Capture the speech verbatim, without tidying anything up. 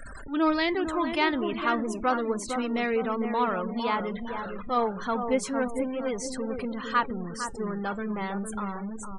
When Orlando told Ganymede how his brother was to be married on the morrow, he added, "Oh, how bitter a thing it is to look into happiness through another man's eyes."